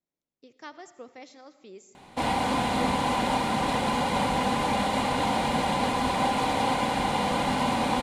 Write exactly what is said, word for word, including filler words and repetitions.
It covers professional fees,